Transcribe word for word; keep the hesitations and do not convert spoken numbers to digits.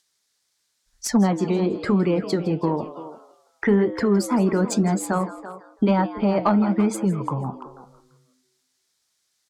송아지를 둘에 쪼개고 그 두 사이로 지나서 내 앞에 언약을 세우고